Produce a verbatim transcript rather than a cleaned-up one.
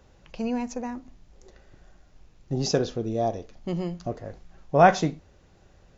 Can you answer that? And you said it's for the attic. Mm-hmm. Okay. Well, actually,